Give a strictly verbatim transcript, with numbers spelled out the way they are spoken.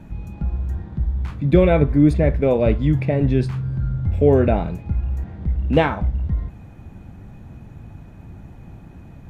If you don't have a gooseneck though, like you can just pour it on. Now,